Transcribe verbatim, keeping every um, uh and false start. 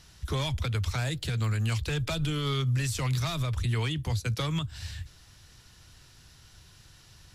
Corps près de Praec, dans le Niortais. Pas de blessure grave a priori pour cet homme